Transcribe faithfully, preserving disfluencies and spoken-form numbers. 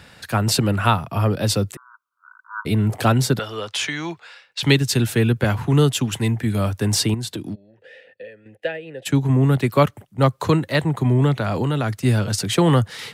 grænse, man har. Og, altså, en grænse, der hedder tyve smittetilfælde per hundrede tusind indbyggere den seneste uge. Der er enogtyve kommuner. Det er godt nok kun atten kommuner, der er underlagt de her restriktioner.